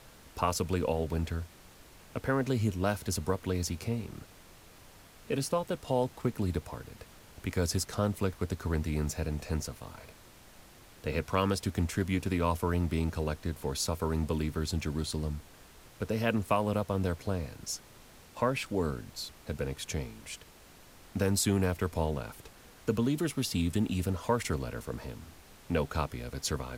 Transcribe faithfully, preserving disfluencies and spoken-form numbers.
possibly all winter. Apparently he'd left as abruptly as he came. It is thought that Paul quickly departed, because his conflict with the Corinthians had intensified. They had promised to contribute to the offering being collected for suffering believers in Jerusalem, but they hadn't followed up on their plans. Harsh words had been exchanged. Then soon after Paul left, the believers received an even harsher letter from him. No copy of it survived